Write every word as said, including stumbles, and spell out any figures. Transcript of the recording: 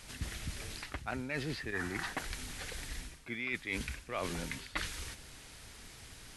unnecessarily creating problems.